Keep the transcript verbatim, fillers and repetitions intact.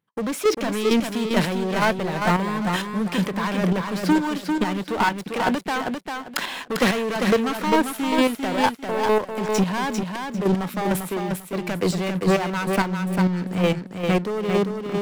وبصير كمان في تغيرات بالعظام، ممكن تتعرض لكسور يعني توقع برقبتها، وتغيرات بالمفاصل، ترقق، التهاب بالمفاصل، ركب اجرين وقع معصم، هدول